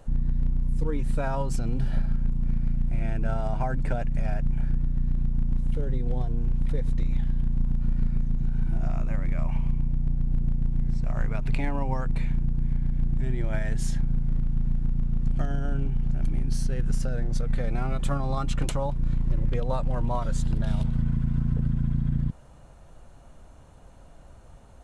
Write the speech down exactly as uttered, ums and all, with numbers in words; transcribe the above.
three thousand and uh, hard cut at thirty-one fifty. Uh, there we go. Sorry about the camera work. Anyways, burn, that means save the settings. Okay, now I'm going to turn on launch control. It will be a lot more modest now.